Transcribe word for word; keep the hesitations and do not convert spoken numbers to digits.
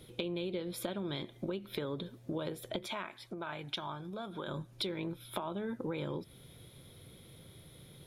A native settlement, Wakefield, was attacked by John Lovewell during Father Rale's